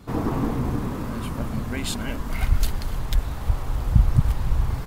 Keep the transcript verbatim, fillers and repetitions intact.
There's fucking grease now.